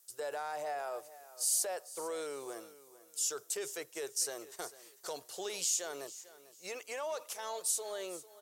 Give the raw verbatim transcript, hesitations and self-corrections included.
that I have sat through and certificates and completion. And you, you know what counseling